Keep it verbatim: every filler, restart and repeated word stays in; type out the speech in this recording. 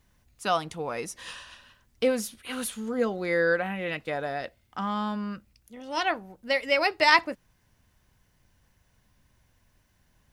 selling toys. It was it was real weird. I didn't get it. Um, There's a lot of... They went back with...